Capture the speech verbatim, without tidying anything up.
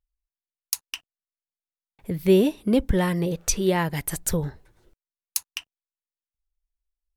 Thĩ nĩ planet ya gatatũ.